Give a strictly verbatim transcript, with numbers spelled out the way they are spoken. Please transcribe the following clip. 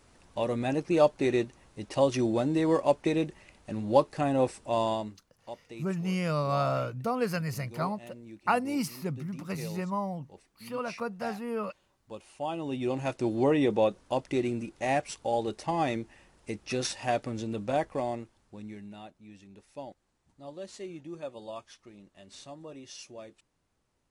automatically updated. It tells you when they were updated and what kind of um, updates. Venir euh, dans les années cinquante, à Nice plus précisément, sur la Côte d'Azur. But finally, you don't have to worry about updating the apps all the time. It just happens in the background when you're not using the phone. Now let's say you do have a lock screen and somebody swipes